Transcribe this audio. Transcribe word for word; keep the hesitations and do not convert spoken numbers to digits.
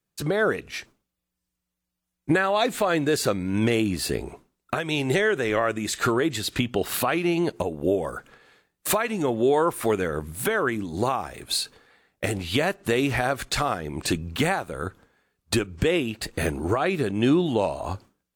It's marriage. Now, I find this amazing. I mean, here they are, these courageous people fighting a war, fighting a war for their very lives. And yet they have time to gather, debate, and write a new law